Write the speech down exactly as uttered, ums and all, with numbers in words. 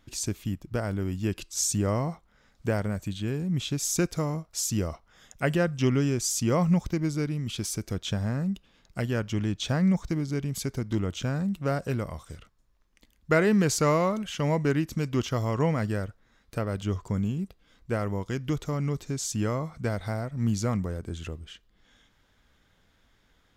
یک سفید به علاوه یک سیاه در نتیجه میشه سه تا سیاه. اگر جلوی سیاه نقطه بذاریم میشه سه تا چنگ، اگر جلوی چنگ نقطه بذاریم سه تا دولاچنگ و الی آخر. برای مثال شما به ریتم دو چهارم اگر توجه کنید، در واقع دو تا نوت سیاه در هر میزان باید اجرا بشه.